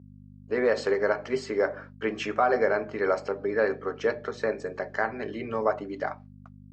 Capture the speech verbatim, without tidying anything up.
Deve essere caratteristica principale garantire la stabilità del progetto senza intaccarne l'innovatività.